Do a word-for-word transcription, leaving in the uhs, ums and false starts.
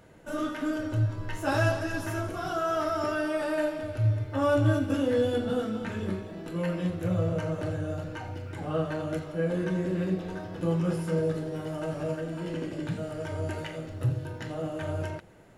तुम